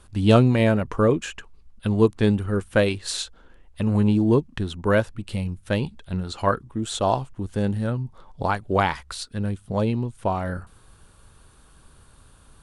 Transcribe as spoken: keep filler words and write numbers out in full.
The young man approached and looked into her face, and when he looked, his breath became faint, and his heart grew soft within him like wax in a flame of fire.